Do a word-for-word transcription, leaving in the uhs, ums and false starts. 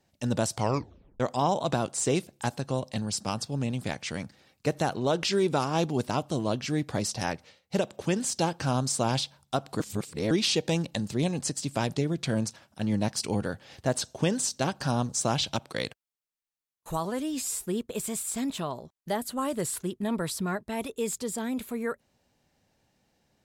And the best part? They're all about safe, ethical, and responsible manufacturing. Get that luxury vibe without the luxury price tag. Hit up quince.com slash upgrade for free shipping and three sixty-five day returns on your next order. That's quince.com slash upgrade. Quality sleep is essential. That's why the Sleep Number Smart Bed is designed for your